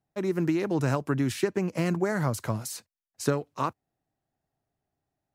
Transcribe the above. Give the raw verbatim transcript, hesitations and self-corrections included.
might even be able to help reduce shipping and warehouse costs. So opt